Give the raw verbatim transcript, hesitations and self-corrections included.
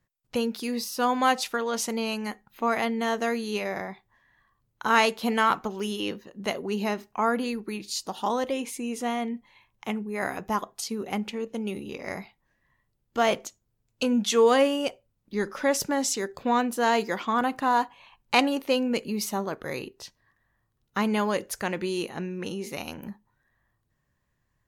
Thank you so much for listening for another year. I cannot believe that we have already reached the holiday season and we are about to enter the new year. But enjoy your Christmas, your Kwanzaa, your Hanukkah, anything that you celebrate. I know it's going to be amazing.